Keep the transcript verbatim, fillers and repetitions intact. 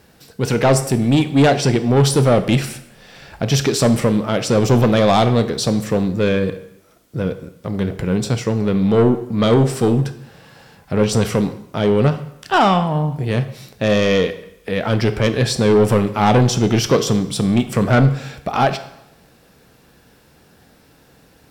With regards to meat, we actually get most of our beef. I just get some from, actually I was over in Isle Arran, I got some from the, the I'm going to pronounce this wrong, the Mow Fold, originally from Iona. Oh. Yeah. Uh, uh, Andrew Prentice, now over in Arran, so we just got some, some meat from him. But actually,